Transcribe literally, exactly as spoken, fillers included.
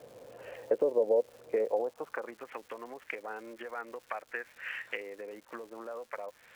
Esos robots que o estos carritos autónomos que van llevando partes eh, de vehículos de un lado para